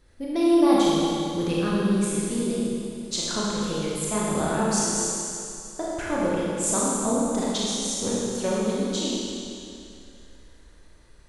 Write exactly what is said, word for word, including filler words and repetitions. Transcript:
We may imagine with the uneasy feeling which a complicated scandal arouses, that probably some old duchesses were thrown in the tube.